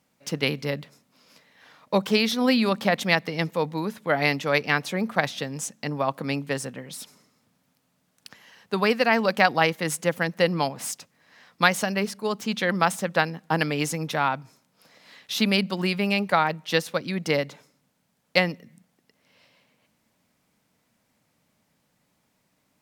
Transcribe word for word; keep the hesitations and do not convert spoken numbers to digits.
today did. Occasionally, you will catch me at the info booth where I enjoy answering questions and welcoming visitors. The way that I look at life is different than most. My Sunday school teacher must have done an amazing job. She made believing in God just what you did. And